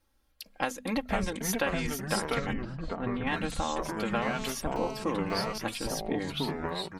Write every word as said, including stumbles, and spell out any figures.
As independent, As independent studies document, the Neanderthals developed simple tools such as spears.